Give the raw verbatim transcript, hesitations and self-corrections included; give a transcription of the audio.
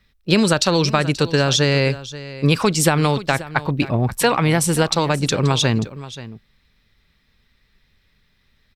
jemu začalo už vadiť to teda, že nechodí za mnou tak, ako by on chcel a mi zase začalo vadiť, že on má ženu.